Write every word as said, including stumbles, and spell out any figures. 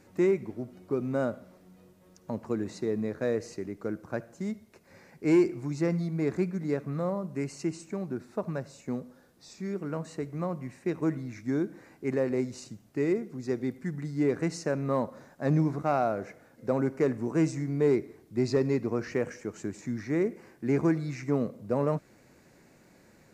groupe commun entre le C N R S et l'école pratique, et vous animez régulièrement des sessions de formation sur l'enseignement du fait religieux et la laïcité. Vous avez publié récemment un ouvrage dans lequel vous résumez des années de recherche sur ce sujet, Les religions dans l'enseignement.